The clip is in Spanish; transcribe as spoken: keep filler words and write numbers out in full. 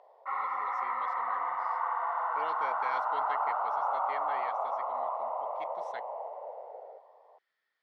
conoces así más o menos. Pero te, te das cuenta que pues esta tienda ya está así como que un poquito sac